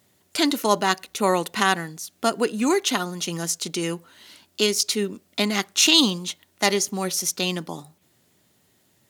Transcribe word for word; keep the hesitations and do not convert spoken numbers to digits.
tend to fall back to our old patterns. But what you're challenging us to do is to enact change that is more sustainable.